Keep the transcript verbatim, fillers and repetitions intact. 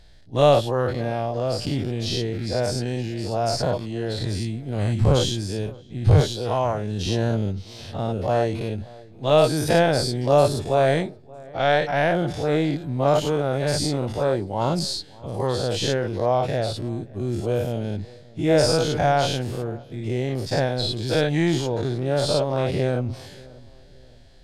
loves working out, loves keeping in shape. He's had some injuries the last couple of years because he, you know, he pushes it, he pushes hard in the gym and on the bike, and loves his tennis and he loves to play. I, I haven't played much with him. I think I've seen him play once. Of course, I shared the broadcast booth, booth with him, and he has such a passion for the game of tennis, which is unusual because when you have someone like him